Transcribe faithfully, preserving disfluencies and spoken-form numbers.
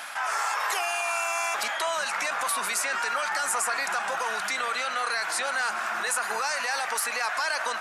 Y todo el tiempo suficiente, no alcanza a salir tampoco Agustín Orión, no reacciona en esa jugada y le da la posibilidad para